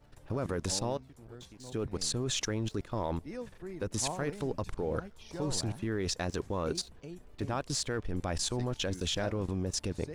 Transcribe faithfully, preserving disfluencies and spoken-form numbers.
However, the solid stood was so strangely calm that this frightful uproar, close and furious as it was, did not disturb him by so much as the shadow of a misgiving.